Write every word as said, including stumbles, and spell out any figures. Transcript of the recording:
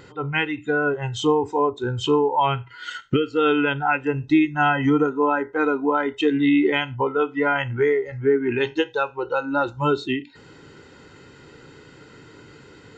America and so forth and so on, Brazil and Argentina, Uruguay, Paraguay, Chile and Bolivia, and where and where we ended up with Allah's mercy.